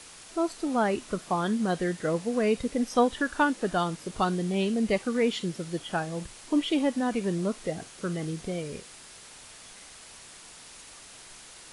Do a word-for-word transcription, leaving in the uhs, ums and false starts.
Most delight, the fond mother drove away to consult her confidants upon the name and decorations of the child, whom she had not even looked at for many days.